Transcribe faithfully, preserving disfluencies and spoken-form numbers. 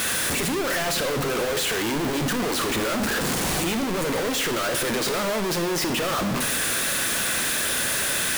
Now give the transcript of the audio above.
If you were asked to open an oyster, you would need tools, would you not? Even with an oyster knife, it is not always an easy job.